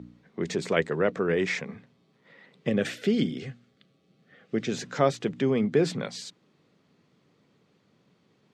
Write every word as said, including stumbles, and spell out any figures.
which is like a reparation, and a fee, which is the cost of doing business.